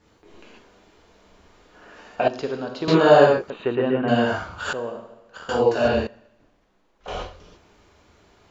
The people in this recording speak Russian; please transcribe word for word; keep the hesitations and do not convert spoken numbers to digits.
Альтернативная вселенная Хеллтали.